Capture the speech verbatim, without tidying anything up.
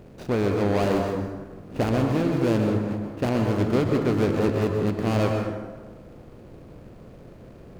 So there's always challenges, and challenges are good because it, it, it, it kind of